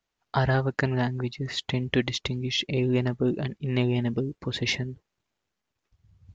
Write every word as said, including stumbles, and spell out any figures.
Arawakan languages tend to distinguish alienable and inalienable possession.